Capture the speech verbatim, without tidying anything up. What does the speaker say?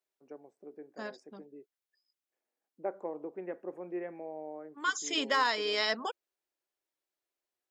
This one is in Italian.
ho già mostrato interesse, certo. Quindi d'accordo, quindi approfondiremo in Ma futuro. sì, dai, è molto